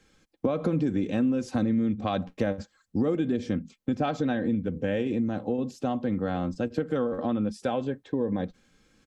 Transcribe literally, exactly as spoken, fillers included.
Welcome to the Endless Honeymoon Podcast, Road Edition. Natasha and I are in the Bay in my old stomping grounds. I took her on a nostalgic tour of my